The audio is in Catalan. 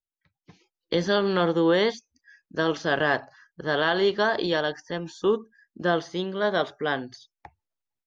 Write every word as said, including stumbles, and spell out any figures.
És al nord-oest del Serrat de l'Àliga i a l'extrem sud del Cingle dels Plans.